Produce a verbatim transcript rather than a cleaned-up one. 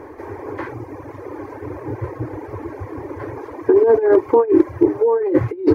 Another point awarded. These